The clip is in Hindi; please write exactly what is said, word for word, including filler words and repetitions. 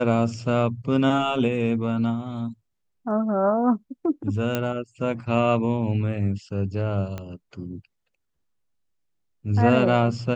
जरा सा अपना ले बना, हाँ। जरा सा ख्वाबों में सजा तू, अरे जरा सा